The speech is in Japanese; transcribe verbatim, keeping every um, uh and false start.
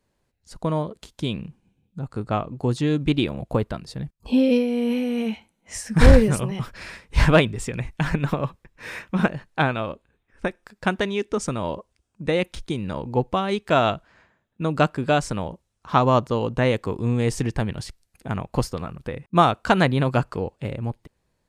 そこの基金額がごじゅうビリオンを超えたんですよね。へー、すごいですね。やばいんですよね。あの、まあ、あの、簡単に言うと、その、大学基金の ごパーセント 以下の額が、その、ハーバード大学を運営するための、あのコストなので、まあ、かなりの額を、えー、持って、